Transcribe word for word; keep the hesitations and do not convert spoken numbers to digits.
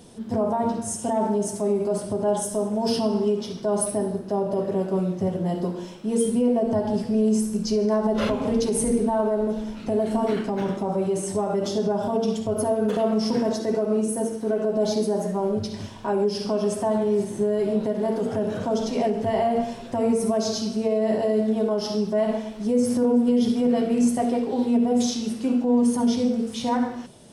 prowadzić sprawnie swoje gospodarstwo, muszą mieć dostęp do dobrego internetu. Jest wiele takich miejsc, gdzie nawet pokrycie sygnałem telefonii komórkowej jest słabe. Trzeba chodzić po całym domu, szukać tego miejsca, z którego da się zadzwonić, a już korzystanie z internetu w prędkości L T E to jest właściwie niemożliwe. Jest również wiele miejsc, tak jak u mnie we wsi, w kilku sąsiednich wsiach,